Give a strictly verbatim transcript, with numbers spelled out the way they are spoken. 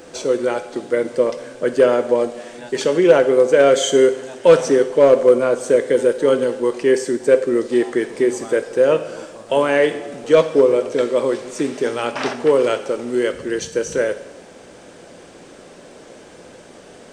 És ahogy láttuk bent a, a gyárban, és a világon az első acélkarbonát szerkezetű anyagból készült repülőgépét készített el, amely gyakorlatilag, ahogy szintén láttuk, korlátlan műrepülést tesz lehet.